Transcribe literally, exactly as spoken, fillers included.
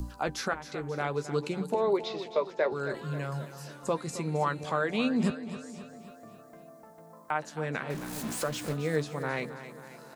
attracted what I was looking for, which is folks that were, you know, focusing more on partying. That's when I, freshman years, when I